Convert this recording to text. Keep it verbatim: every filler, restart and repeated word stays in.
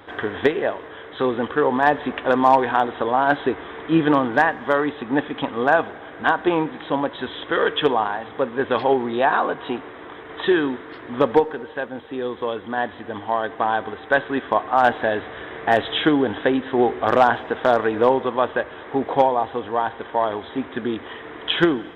prevail. So His Imperial Majesty Kadamawi Haile Selassie, even on that very significant level, not being so much as spiritualized, but there's a whole reality to the Book of the Seven Seals, or His Majesty's Amharic Bible, especially for us as as true and faithful Rastafari, those of us that who call ourselves Rastafari, who seek to be true